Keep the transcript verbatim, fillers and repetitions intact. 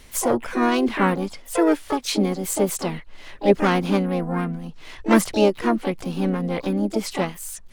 So kind-hearted, so affectionate a sister, replied Henry warmly, must be a comfort to him under any distress.